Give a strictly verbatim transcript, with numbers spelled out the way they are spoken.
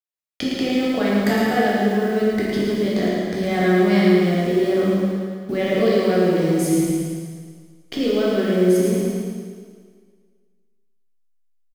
Ki kenyo kwany kama labolo romo pi kilomita pyerangwen i abiro wek o i Wabulenzi. Ki i Wabulenzi